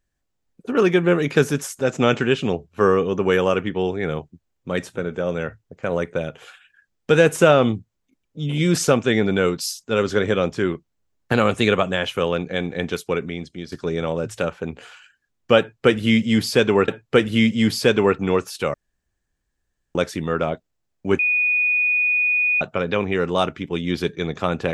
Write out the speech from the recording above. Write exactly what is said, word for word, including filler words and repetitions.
It's a really good memory because it's that's non-traditional for the way a lot of people, you know, might spend it down there. I kind of like that. But that's um you use something in the notes that I was going to hit on too. I know I'm thinking about Nashville and and and just what it means musically and all that stuff. And but but you you said the word but you you said the word North Star, Lexi Murdoch, which but I don't hear a lot of people use it in the context